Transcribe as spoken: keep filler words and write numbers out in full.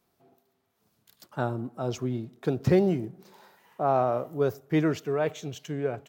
um, as we continue uh, with Peter's directions to, uh,